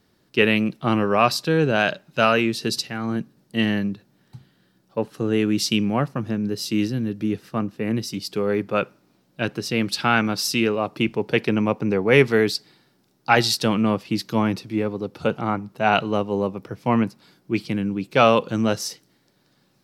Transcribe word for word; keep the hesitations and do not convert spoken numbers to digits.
getting on a roster that values his talent, and hopefully we see more from him this season. It'd be a fun fantasy story, but at the same time, I see a lot of people picking him up in their waivers. I just don't know if he's going to be able to put on that level of a performance week in and week out unless